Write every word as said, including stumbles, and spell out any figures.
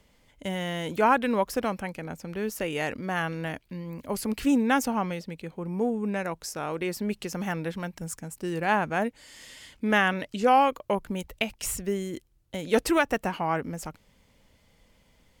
Eh, jag hade nog också de tankarna som du säger, men mm, och som kvinna så har man ju så mycket hormoner också och det är så mycket som händer som man inte ens kan styra över. Men jag och mitt ex, vi, eh, jag tror att detta har med saker.